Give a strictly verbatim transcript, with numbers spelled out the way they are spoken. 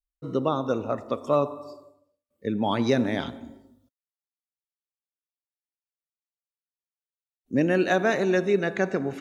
ضد بعض الهرطقات المعينة يعني. من الآباء الذين كتبوا في